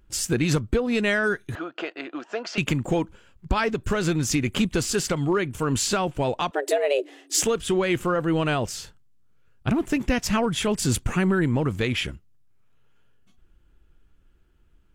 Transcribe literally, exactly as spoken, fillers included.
that he's a billionaire who can, who thinks he can, quote, buy the presidency to keep the system rigged for himself while opportunity slips away for everyone else. I don't think that's Howard Schultz's primary motivation.